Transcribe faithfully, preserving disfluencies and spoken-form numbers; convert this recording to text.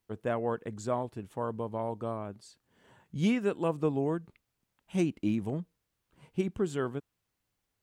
but thou art exalted far above all gods. Ye that love the Lord, hate evil. He preserveth